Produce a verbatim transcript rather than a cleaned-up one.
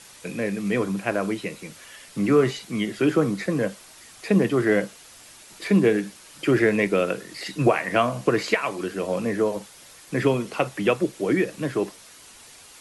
那那没有什么太大危险性。你就你所以说你趁着趁着就是趁着就是那个晚上或者下午的时候，那时候那时候它比较不活跃，那时候